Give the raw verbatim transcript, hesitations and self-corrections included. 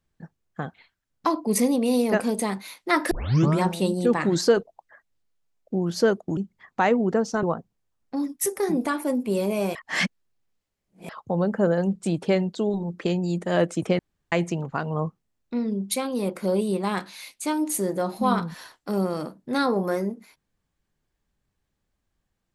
啊，哦，古城里面也有客栈，那客比较便宜吧？就古色古色古丽，百五到三万。嗯，这个很大分别嘞。我们可能几天住便宜的，几天开景房咯。嗯，这样也可以啦。这样子的话，嗯呃，那我们